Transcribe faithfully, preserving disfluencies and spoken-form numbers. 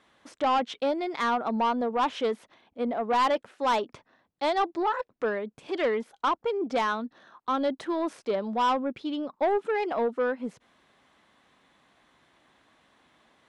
dodged in and out among the rushes in erratic flight, and a blackbird titters up and down on a tool stem while repeating over and over his